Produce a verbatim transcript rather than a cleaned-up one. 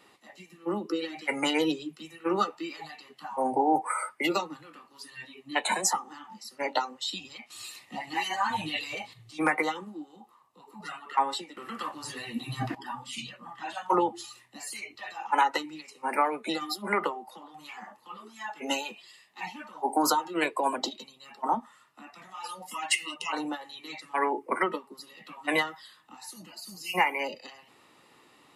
ပြည်သူလူထုပေးလိုက်တဲ့မဲတွေပြည်သူလူထုကပေးအပ်လိုက်တဲ့တောင်းကိုရွေးကောက်ခံလို့တော့ကိုယ်စားလှယ်တွေနဲ့ထမ်းဆောင်ရမယ်ဆိုတဲ့တောင်းရှိတယ်။နိုင်ငံသားအနေနဲ့လည်းဒီမတရားမှုကိုခုခံလို့တောင်းရှိတယ်လို့လွှတ်တော်ကိုယ်စားလှယ်တွေအနေနဲ့တောင်းရှိတယ်ပေါ့နော်။ဒါကြောင့်မလို့စစ်တပ်ကအာဏာသိမ်းပြီးတဲ့အချိန်မှာကျွန်တော်တို့ပြည်ထောင်စုလွှတ်တော်ကိုခေါ်လို့မရဘူး။ခေါ်လို့မရပေမဲ့အဲလွှတ်တော်ကိုကိုစားပြုတဲ့ကော်မတီအနေနဲ့ပေါ့နော်ပထမဆုံး virtual parliament အနေနဲ့ကျွန်တော်တို့လွှတ်တော်ကိုယ်စားလှယ်တော်များများစုစုစည်းနိုင်တဲ့